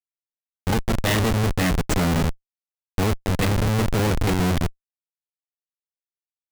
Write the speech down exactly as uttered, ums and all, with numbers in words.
Don't abandon the baptism. Don't abandon the door hinge.